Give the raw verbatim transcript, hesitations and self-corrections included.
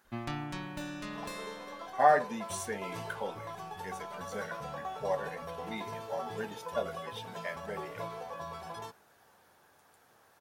Hardeep Singh Kohli is a presenter, reporter, and comedian on British television and radio.